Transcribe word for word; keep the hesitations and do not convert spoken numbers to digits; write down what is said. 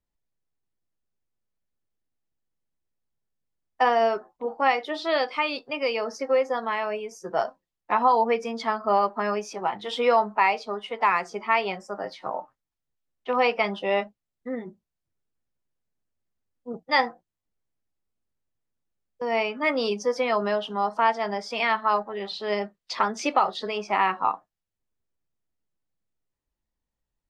呃，不会，就是它一那个游戏规则蛮有意思的，然后我会经常和朋友一起玩，就是用白球去打其他颜色的球，就会感觉，嗯嗯，那对，那你最近有没有什么发展的新爱好，或者是长期保持的一些爱好？